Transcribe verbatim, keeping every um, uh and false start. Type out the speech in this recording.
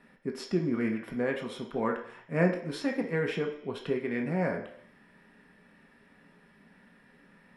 It stimulated financial support, and the second airship was taken in hand.